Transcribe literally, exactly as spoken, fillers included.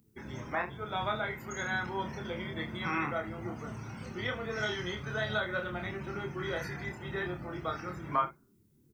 मैंने जो लावा लाइट्स वगैरह हैं वो हमसे लगी हुई देखी है अपनी गाड़ियों के ऊपर, तो ये मुझे ज़रा यूनिक डिज़ाइन लग रहा था। मैंने कहा चलो थोड़ी ऐसी चीज़ की जाए जो थोड़ी बाकियों से